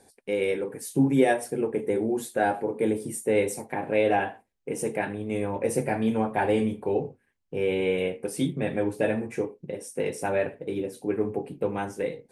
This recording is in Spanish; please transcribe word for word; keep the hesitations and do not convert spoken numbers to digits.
eh, lo que estudias, qué es lo que te gusta, por qué elegiste esa carrera, ese camino, ese camino académico. Eh, pues sí, me, me gustaría mucho este, saber y descubrir un poquito más de,